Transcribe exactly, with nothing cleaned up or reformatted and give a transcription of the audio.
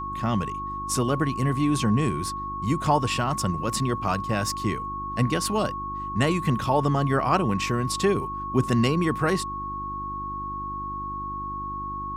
comedy, celebrity interviews, or news, you call the shots on what's in your podcast queue. And guess what? Now you can call them on your auto insurance too with the Name Your Price